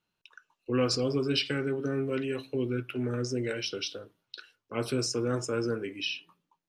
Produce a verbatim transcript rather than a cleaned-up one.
خلاصه آزادش کرده بودن ولی یه خورده تو مرز نگهش داشتن، بعد فرستادن سر زندگیش.